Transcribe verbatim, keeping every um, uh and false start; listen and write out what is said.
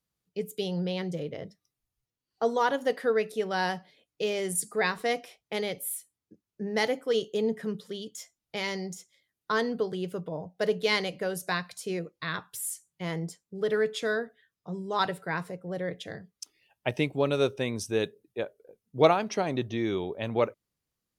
it's being mandated. A lot of the curricula is graphic and it's medically incomplete and unbelievable. But again, it goes back to apps and literature, a lot of graphic literature. I think one of the things that uh, what I'm trying to do and what